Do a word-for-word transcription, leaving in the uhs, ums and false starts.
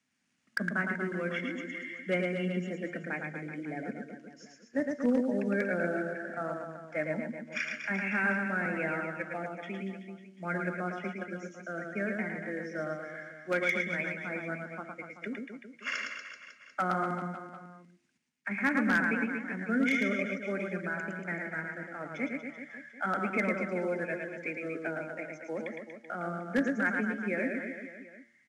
compatible version where we need to set the compatibility level. Let's go over a, a demo. I have my uh, repository, model repository for this uh, here, and it is uh, version nine five one point two. Um, I have a mapping. I'm going to show exporting the mapping and an Atlas object. Uh, we can also go over the reference table uh, export. Uh, this mapping here